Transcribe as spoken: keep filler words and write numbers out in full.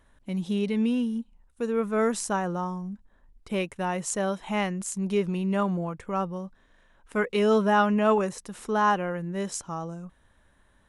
and he to me, for the reverse I long. Take thyself hence, and give me no more trouble, for ill thou knowest to flatter in this hollow.